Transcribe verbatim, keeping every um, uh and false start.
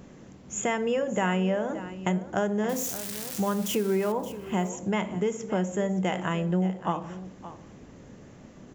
Samuel Dyer and Ernest Monteiro has met this person that I know of.